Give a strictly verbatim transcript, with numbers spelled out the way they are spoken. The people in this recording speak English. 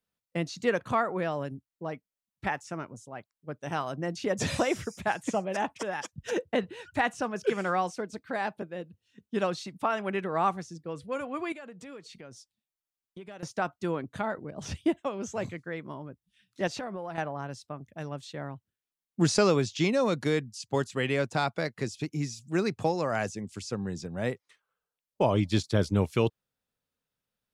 and she did a cartwheel, and like Pat Summitt was like, what the hell? And then she had to play for Pat Summitt after that. And Pat Summitt's giving her all sorts of crap. And then, you know, she finally went into her office and goes, what, what do we got to do? And she goes, you got to stop doing cartwheels. You know, it was like a great moment. Yeah, Cheryl Miller had a lot of spunk. I love Cheryl. Russillo, is Gino a good sports radio topic? Because he's really polarizing for some reason, right? Well, he just has no filter.